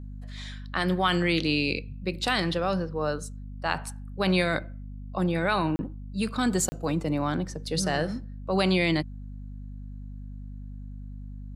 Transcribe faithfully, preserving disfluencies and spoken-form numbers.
And one really big challenge about it was that when you're on your own, you can't disappoint anyone except yourself. Mm-hmm. But when you're in a